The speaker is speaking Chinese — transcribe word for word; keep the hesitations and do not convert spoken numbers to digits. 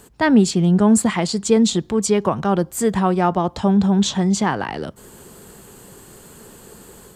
但米其林公司还是坚持不接广告的自掏腰包通通撑下来了。